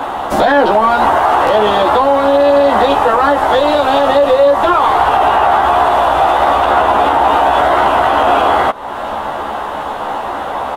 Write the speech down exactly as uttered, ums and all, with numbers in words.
There's one. It is going deep to right field, and it is gone.